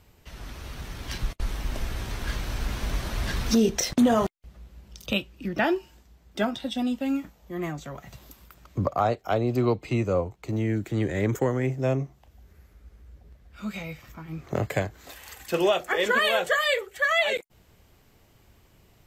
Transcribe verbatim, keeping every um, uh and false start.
Yeet. No. Okay, you're done? Don't touch anything. Your nails are wet. But I, I need to go pee, though. Can you, can you aim for me, then? Okay, fine. Okay. To the left. I'm aim trying, to the left. I'm trying, I'm trying! I